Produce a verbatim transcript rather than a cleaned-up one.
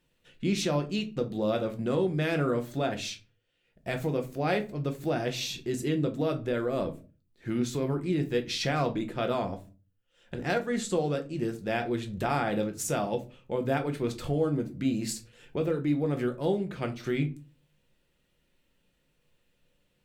Ye shall eat the blood of no manner of flesh, and for the life of the flesh is in the blood thereof. Whosoever eateth it shall be cut off. And every soul that eateth that which died of itself, or that which was torn with beasts, whether it be one of your own country,